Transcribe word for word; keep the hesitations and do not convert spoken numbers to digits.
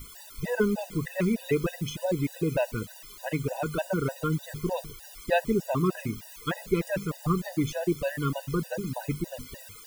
हे रंग कुठल्याही लेबलिंग शिवाय विकले जातात आणि ग्राहकांना रंगांचे स्रोत, त्यातील सामग्री आणि त्याच्या संभाव्य विषारी परिणामांबद्दल माहिती नसते.